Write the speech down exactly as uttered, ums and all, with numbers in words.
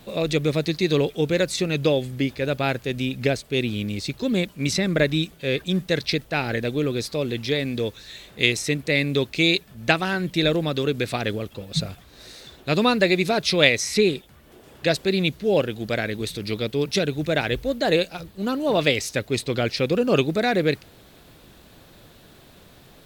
Oggi abbiamo fatto il titolo Operazione Dovbyk da parte di Gasperini. Siccome mi sembra di eh, intercettare da quello che sto leggendo e sentendo che davanti la Roma dovrebbe fare qualcosa, la domanda che vi faccio è se Gasperini può recuperare questo giocatore, cioè recuperare, può dare una nuova veste a questo calciatore, no recuperare perché